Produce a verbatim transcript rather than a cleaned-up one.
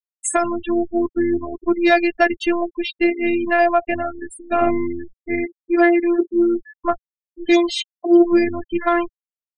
しかも情報というのを取り上げたり注目していないわけなんですが、えー、いわゆる、ま、電子工部への批判